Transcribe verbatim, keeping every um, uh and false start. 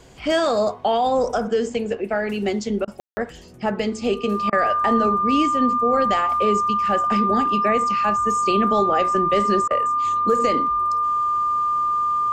Hill, all of those things that we've already mentioned before have been taken care of. And the reason for that is because I want you guys to have sustainable lives and businesses. Listen,